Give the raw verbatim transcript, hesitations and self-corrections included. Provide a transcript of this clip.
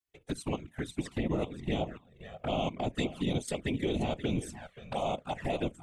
like this one, Christmas Carol, yeah. Um, I think, you know, something good happens uh, ahead of